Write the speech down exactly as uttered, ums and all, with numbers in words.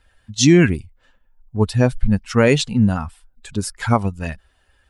jury would have penetration enough to discover that